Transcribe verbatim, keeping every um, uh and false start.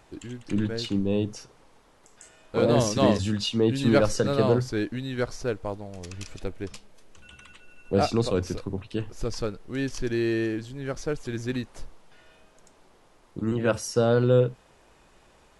Ultimate. Ultimate. Euh, ouais, non, c'est non. Les Ultimate Univers... Universal non, Cable. Non, c'est Universal, pardon, euh, il faut t'appeler. Ouais, ah, sinon ça aurait été trop compliqué. Ça sonne. Oui, c'est les Universal, c'est les élites. Universal.